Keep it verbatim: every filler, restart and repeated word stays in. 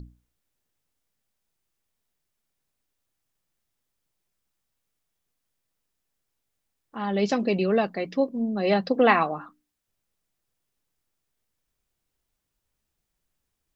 À, lấy trong cái điếu là cái thuốc ấy à, thuốc lào à?